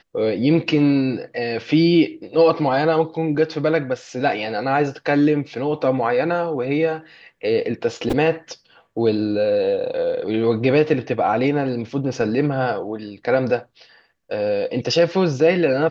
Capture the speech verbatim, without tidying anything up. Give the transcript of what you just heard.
آه، يمكن آه، في نقط معينة ممكن جت في بالك، بس لا يعني أنا عايز أتكلم في نقطة معينة، وهي آه، التسليمات وال- آه، والواجبات اللي بتبقى علينا اللي المفروض نسلمها والكلام ده. آه، أنت شايفه إزاي؟ لأن أنا